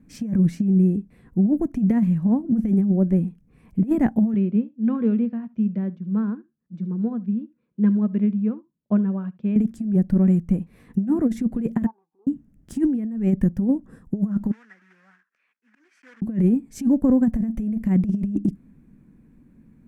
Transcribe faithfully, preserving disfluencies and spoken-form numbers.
cia rũcinĩ gũgũtinda heho mũthenya wothe. Rĩera o rĩrĩ no rĩo rĩgatinda Jumaa, Jumamothi na mwambĩrĩrio ona wa kerĩ kiumia tũrorete. No rũciũ kũrĩ Aramithi, kiumia na wetatũ gũgakorwo na riũa. Ithimi cia ũrugarĩ cigũkorwo gatagatĩ-inĩ ka digiri